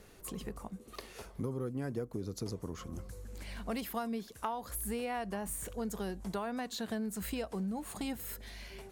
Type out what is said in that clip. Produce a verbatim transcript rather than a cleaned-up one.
Herzlich willkommen. Доброго дня, дякую за це запрошення. Und ich freue mich auch sehr, dass unsere Dolmetscherin Sophia Onufriev